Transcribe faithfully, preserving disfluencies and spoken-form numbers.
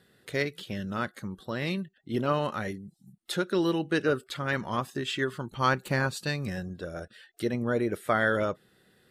Okay, cannot complain. You know, I took a little bit of time off this year from podcasting and uh, getting ready to fire up